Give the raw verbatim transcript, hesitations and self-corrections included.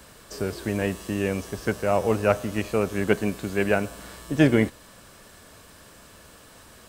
So three ninety and et cetera, all the architecture that we've got into Debian, it is going